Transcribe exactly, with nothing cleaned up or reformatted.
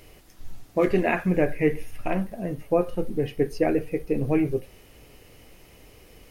Heute Nachmittag hält Frank einen Vortrag über Spezialeffekte in Hollywood.